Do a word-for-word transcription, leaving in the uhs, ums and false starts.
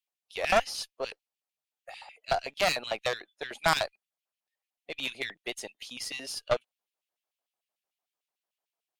guess, but uh, again, like there, there's not. Maybe you hear bits and pieces of